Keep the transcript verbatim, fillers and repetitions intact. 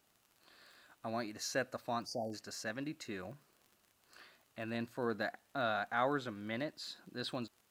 I want you to set the font size to seventy-two. And then for the uh, hours and minutes, this one's